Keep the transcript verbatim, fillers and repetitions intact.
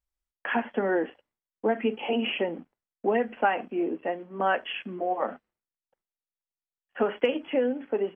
customers, reputation, website views, and much more. So stay tuned for this